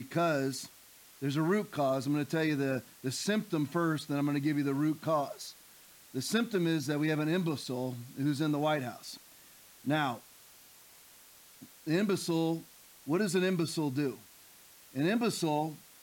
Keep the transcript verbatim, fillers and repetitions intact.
because there's a root cause. I'm going to tell you the, the symptom first, then I'm going to give you the root cause. The symptom is that we have an imbecile who's in the White House. Now, the imbecile, what does an imbecile do? An imbecile